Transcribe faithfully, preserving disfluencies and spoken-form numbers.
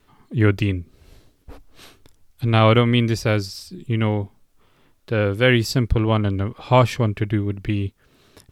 your deen. And now I don't mean this as, you know, the very simple one and the harsh one to do would be